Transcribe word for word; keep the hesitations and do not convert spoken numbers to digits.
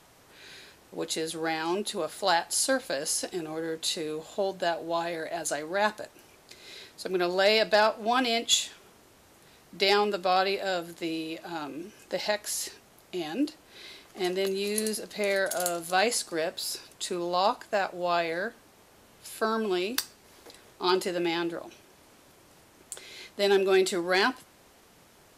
which is round to a flat surface in order to hold that wire as I wrap it. So I'm going to lay about one inch down the body of the, um, the hex end, and then use a pair of vice grips to lock that wire firmly onto the mandrel. Then I'm going to wrap